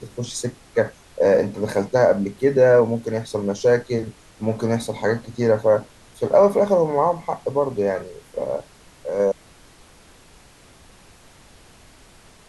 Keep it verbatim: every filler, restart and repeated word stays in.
بتخش سكة آه، انت دخلتها قبل كده، وممكن يحصل مشاكل، وممكن يحصل حاجات كتيرة. ففي الأول وفي الآخر هم معاهم حق برضه يعني. ف